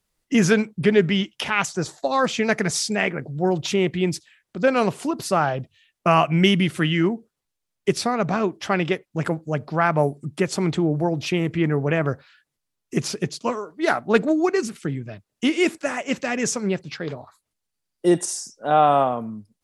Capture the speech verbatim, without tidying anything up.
isn't going to be cast as far. So you're not going to snag like world champions. But then on the flip side, uh, maybe for you, it's not about trying to get like a, like grab a, get someone to a world champion or whatever. It's, it's, yeah. Like, well, what is it for you then? If that, if that is something you have to trade off. It's, um,